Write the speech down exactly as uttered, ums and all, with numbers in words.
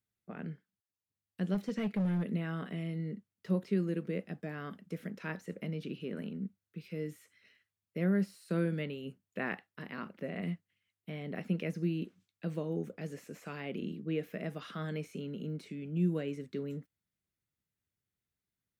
One. I'd love to take a moment now and talk to you a little bit about different types of energy healing, because there are so many that are out there. And I think as we evolve as a society, we are forever harnessing into new ways of doing